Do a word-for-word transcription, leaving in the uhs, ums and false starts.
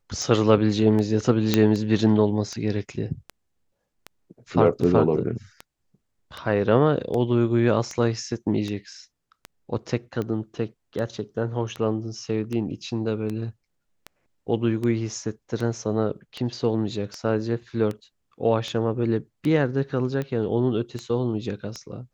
sarılabileceğimiz, yatabileceğimiz birinin olması gerekli. Farklı Flörtte de farklı. olabilir. Hayır ama o duyguyu asla hissetmeyeceksin. O tek kadın, tek gerçekten hoşlandığın, sevdiğin, içinde böyle o duyguyu hissettiren sana kimse olmayacak. Sadece flört. O aşama böyle bir yerde kalacak yani onun ötesi olmayacak asla.